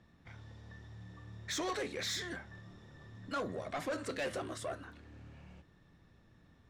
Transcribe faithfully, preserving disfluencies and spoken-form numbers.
说的也是，那我的份子该怎么算呢？